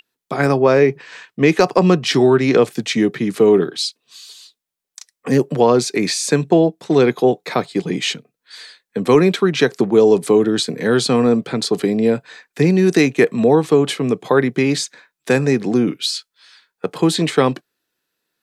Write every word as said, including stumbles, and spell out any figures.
by the way, make up a majority of the G O P voters. It was a simple political calculation. In voting to reject the will of voters in Arizona and Pennsylvania, they knew they'd get more votes from the party base than they'd lose. Opposing Trump